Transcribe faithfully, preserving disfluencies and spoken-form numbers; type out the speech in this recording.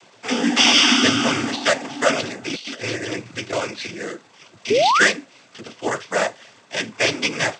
Then going to your D string, to the fourth fret, and bending that